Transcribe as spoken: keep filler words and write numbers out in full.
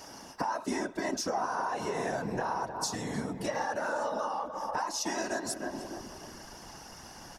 Have you been trying not to get along? I shouldn't spend